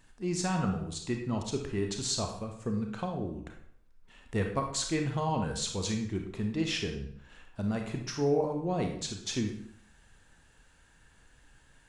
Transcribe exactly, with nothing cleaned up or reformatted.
These animals did not appear to suffer from the cold. Their buckskin harness was in good condition, and they could draw a weight of two